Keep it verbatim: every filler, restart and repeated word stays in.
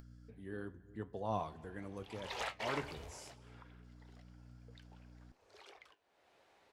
your your blog. They're going to look at articles.